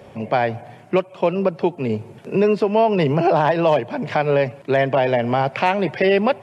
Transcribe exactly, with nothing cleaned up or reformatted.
ไปรถขนบรรทุกนี่หนึ่งชั่วโมงนี่มันหลายร้อยพันคันเลยแล่นไปแล่นมาทางนี่เพมัด